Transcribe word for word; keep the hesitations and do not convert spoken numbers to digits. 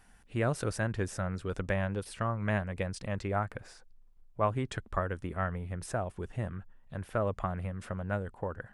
He also sent his sons with a band of strong men against Antiochus, while he took part of the army himself with him, and fell upon him from another quarter.